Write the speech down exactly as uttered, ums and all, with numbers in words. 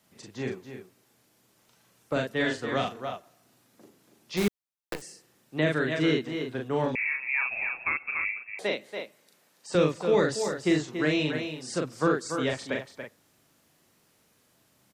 to do. But there's the rub. Jesus never did the normal thing. So, of course, his reign subverts the expectation.